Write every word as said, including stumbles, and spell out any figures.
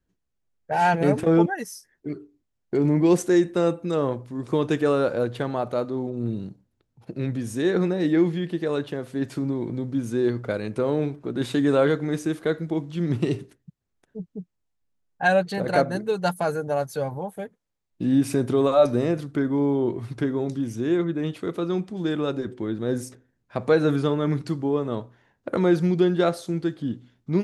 Caramba, Então como eu, é isso? eu, eu não gostei tanto, não, por conta que ela, ela tinha matado um, um bezerro, né? E eu vi o que, que ela tinha feito no, no bezerro, cara. Então, quando eu cheguei lá, eu já comecei a ficar com um pouco de medo. Aí ela tinha entrado dentro Acabei... do- da fazenda lá do seu avô, foi? Isso, entrou lá dentro, pegou, pegou um bezerro e daí a gente foi fazer um puleiro lá depois. Mas, rapaz, a visão não é muito boa, não. Cara, mas mudando de assunto aqui. Não,